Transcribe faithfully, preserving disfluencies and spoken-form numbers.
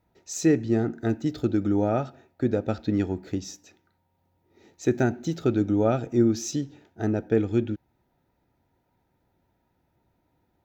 C'est bien un titre de gloire que d'appartenir au Christ. C'est un titre de gloire et aussi un appel redouté.